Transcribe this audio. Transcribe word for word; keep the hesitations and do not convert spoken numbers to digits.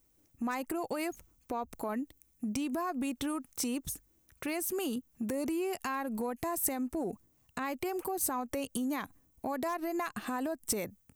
Microwave popcorn, ᱰᱤᱵᱷᱟ beetroot chips, ᱴᱨᱮᱥᱮᱢᱢᱤ ᱫᱟᱹᱨᱭᱟᱹ ᱟᱨ ᱜᱚᱴᱟ ᱥᱮᱢᱯᱩ item ᱠᱚ ᱥᱟᱣᱛᱮ ᱤᱧᱟᱜ ᱚᱰᱟᱨ ᱨᱮᱱᱟᱜ ᱦᱟᱞᱚᱛ ᱪᱮᱫ ᱾